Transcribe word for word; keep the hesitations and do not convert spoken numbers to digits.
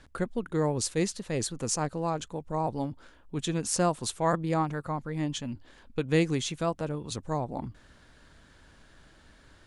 crippled girl was face to face with a psychological problem, which in itself was far beyond her comprehension, but vaguely she felt that it was a problem.